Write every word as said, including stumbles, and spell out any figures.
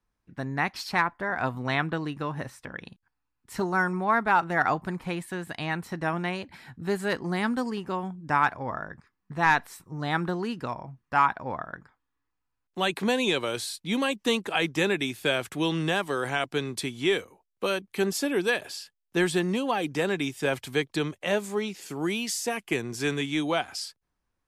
the next chapter of Lambda legal history. To learn more about their open cases and to donate, visit lambda legal dot org. That's lambda legal dot org. Like many of us, you might think identity theft will never happen to you. But consider this. There's a new identity theft victim every three seconds in the U S